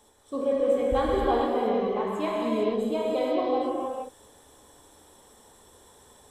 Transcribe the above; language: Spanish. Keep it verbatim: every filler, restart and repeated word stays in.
Sus representantes habitan en Asia, Indonesia y algunos países